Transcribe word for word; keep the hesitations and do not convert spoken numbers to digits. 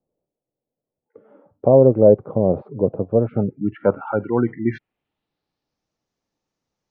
Powerglide cars got a version which had hydraulic lift